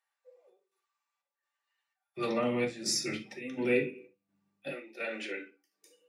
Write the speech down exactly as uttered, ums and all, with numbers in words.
The language is certainly endangered.